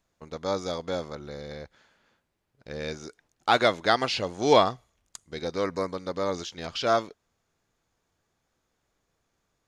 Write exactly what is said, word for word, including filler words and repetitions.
אנחנו נדבר על זה הרבה, אבל... אגב, גם השבוע, בגדול, בואו נדבר על זה שנייה עכשיו,